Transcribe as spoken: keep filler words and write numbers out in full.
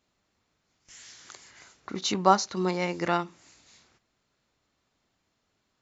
включи басту моя игра